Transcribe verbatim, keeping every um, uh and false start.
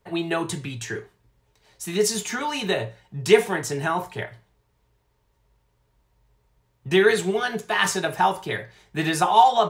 we know to be true. See, this is truly the difference in healthcare. There is one facet of healthcare that is all